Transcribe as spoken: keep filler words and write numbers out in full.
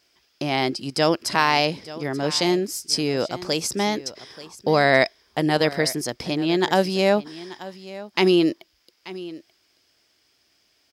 and you don't tie your emotions to a placement or another person's opinion of you, I mean, I mean,